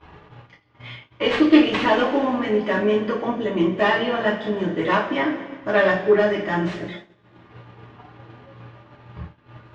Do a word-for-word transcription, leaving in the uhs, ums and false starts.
Es utilizado como medicamento complementario a la quimioterapia para la cura de cáncer.